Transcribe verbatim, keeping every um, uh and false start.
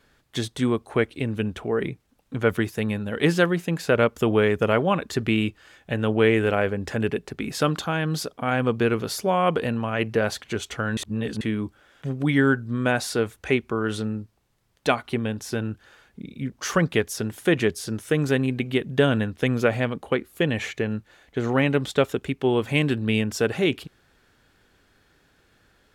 just do a quick inventory of everything in there. Is everything set up the way that I want it to be and the way that I've intended it to be? Sometimes I'm a bit of a slob and my desk just turns into a weird mess of papers and documents and trinkets and fidgets and things I need to get done and things I haven't quite finished and just random stuff that people have handed me and said, hey,